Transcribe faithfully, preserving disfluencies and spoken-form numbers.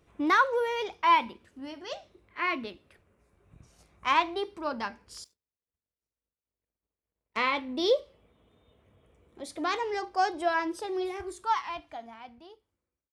Now we will add it. We will add it. Add the products. Add the. उसके बाद हम लोग को जो आंसर मिला है उसको ऐड करना है. Add the